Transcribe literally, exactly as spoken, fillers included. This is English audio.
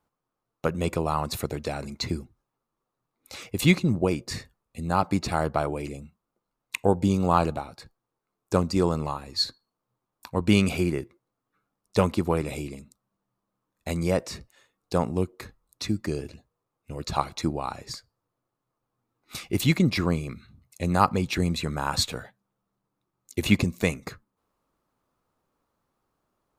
but make allowance for their doubting too. If you can wait and not be tired by waiting, or being lied about, don't deal in lies, or being hated, don't give way to hating, and yet don't look too good nor talk too wise. If you can dream and not make dreams your master, if you can think